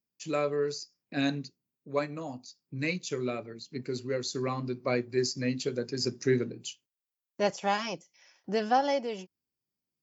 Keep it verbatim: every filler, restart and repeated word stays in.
lovers, and why not nature lovers, because we are surrounded by this nature that is a privilege. That's right. The Vallée de